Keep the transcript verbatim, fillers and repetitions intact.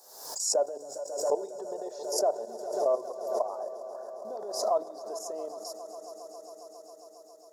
Seven, fully diminished seven of five. Notice I'll use the same